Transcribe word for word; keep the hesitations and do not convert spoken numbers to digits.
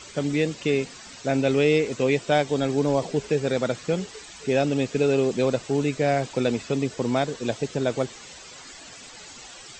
también que la Andalue todavía está con algunos ajustes de reparación, quedando el Ministerio de, de Obras Públicas con la misión de informar en la fecha en la cual